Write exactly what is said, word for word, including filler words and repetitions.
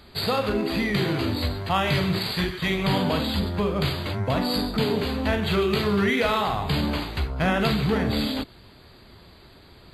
Southern tears, I am sitting on my super bicycle Angeloria, and I'm dressed